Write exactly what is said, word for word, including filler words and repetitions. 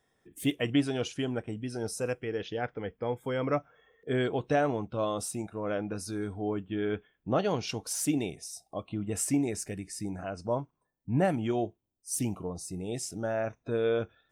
egy bizonyos filmnek egy bizonyos szerepére, és jártam egy tanfolyamra, ott elmondta a szinkronrendező, hogy nagyon sok színész, aki ugye színészkedik színházban, nem jó szinkronszínész, mert